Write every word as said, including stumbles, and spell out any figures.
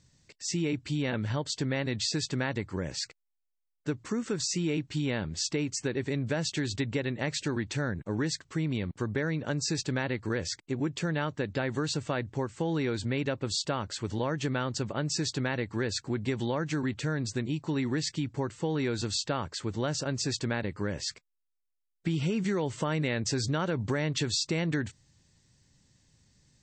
C A P M helps to manage systematic risk. The proof of C A P M states that if investors did get an extra return, a risk premium, for bearing unsystematic risk, it would turn out that diversified portfolios made up of stocks with large amounts of unsystematic risk would give larger returns than equally risky portfolios of stocks with less unsystematic risk. Behavioral finance is not a branch of standard